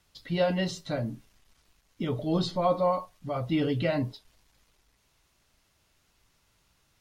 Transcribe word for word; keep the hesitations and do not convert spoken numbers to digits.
Pianisten; ihr Großvater war Dirigent.